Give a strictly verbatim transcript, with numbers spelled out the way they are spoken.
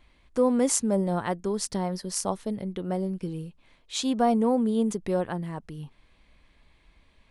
Though Miss Milner at those times was softened into melancholy, she by no means appeared unhappy.